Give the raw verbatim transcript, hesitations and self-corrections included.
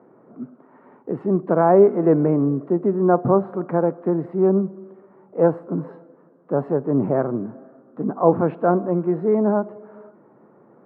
Es sind drei Elemente, die den Apostel charakterisieren. Erstens, dass er den Herrn, den Auferstandenen, gesehen hat.